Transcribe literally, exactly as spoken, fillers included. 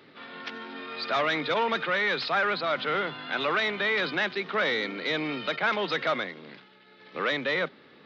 Starring Joel McCrea as Cyrus Archer and Lorraine Day as Nancy Crane in The Camels Are Coming. Lorraine Day